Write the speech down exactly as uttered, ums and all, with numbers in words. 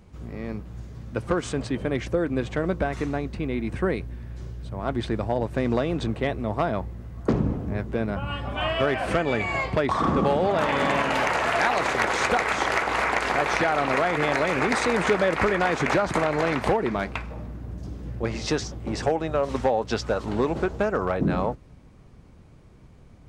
and the first since he finished third in this tournament back in nineteen eighty-three. So obviously the Hall of Fame lanes in Canton, Ohio have been a very friendly place to bowl, and Allison stuffs that shot on the right-hand lane, and he seems to have made a pretty nice adjustment on lane forty, Mike. Well, he's just, he's holding on to the ball just that little bit better right now.